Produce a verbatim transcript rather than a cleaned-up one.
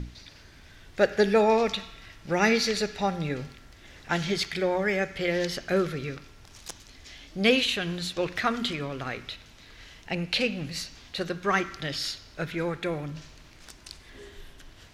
But the Lord rises upon you, and his glory appears over you. Nations will come to your light, and kings to the brightness of your dawn.